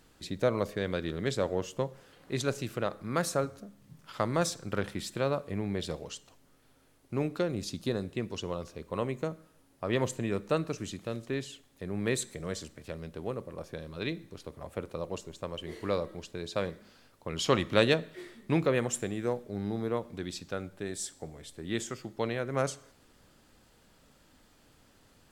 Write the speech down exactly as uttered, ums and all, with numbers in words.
Visitaron la ciudad de Madrid en el mes de agosto, es la cifra más alta jamás registrada en un mes de agosto. Nunca, ni siquiera en tiempos de bonanza económica, habíamos tenido tantos visitantes en un mes que no es especialmente bueno para la ciudad de Madrid, puesto que la oferta de agosto está más vinculada, como ustedes saben, con el sol y playa. Nunca habíamos tenido un número de visitantes como este. Y eso supone, además,